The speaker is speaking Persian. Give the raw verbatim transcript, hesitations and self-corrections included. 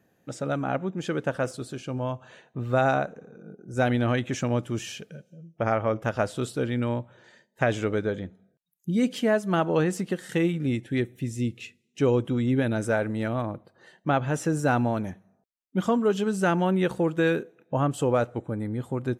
مثلا مربوط میشه به تخصص شما و زمینه هایی که شما توش به هر حال تخصص دارین و تجربه دارین. یکی از مباحثی که خیلی توی فیزیک جادویی به نظر میاد مبحث زمانه. میخوام راجع به زمان یه خورده با هم صحبت بکنیم، یه خورده